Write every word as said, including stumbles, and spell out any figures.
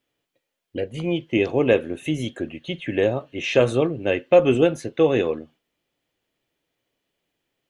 La dignité relève le physique du titulaire et Chazolles n'avait pas besoin de cette auréole.